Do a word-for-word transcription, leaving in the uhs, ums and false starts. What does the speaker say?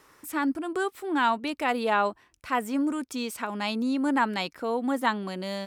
सानफ्रोमबो फुंआव बेकारियाव थाजिम रुटि सावनायनि मोनामनायखौ मोजां मोनो।